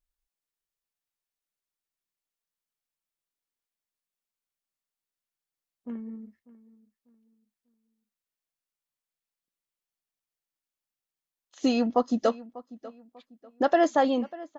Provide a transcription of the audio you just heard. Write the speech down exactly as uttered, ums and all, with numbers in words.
Mm, sí, un poquito. No, pero está bien.